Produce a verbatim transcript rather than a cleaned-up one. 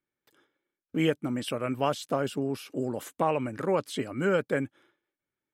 Vietnamin sodan vastaisuus Olof Palmen Ruotsia myöten